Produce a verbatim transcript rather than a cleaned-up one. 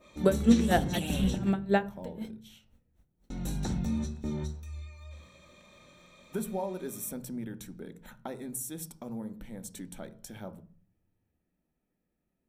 Gbàdúrà àti àmàlàtẹ̀. This wallet is a centimeter too big. I insist on wearing pants too tight to have